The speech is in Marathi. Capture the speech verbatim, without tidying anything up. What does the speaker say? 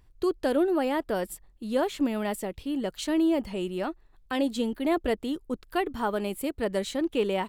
तू तरुण वयातच यश मिळवण्यासाठी लक्षणीय धैर्य आणि जिंकण्याप्रति उत्कट भावनेचे प्रदर्शन केले आहे.